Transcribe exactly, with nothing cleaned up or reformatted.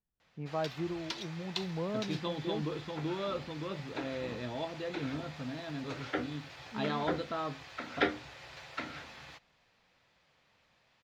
Invadiram o, o mundo É humano, porque são, são, entendeu? do- são duas, são duas é, é Horda e Aliança, né? Um negócio assim. Aí a Horda tá, tá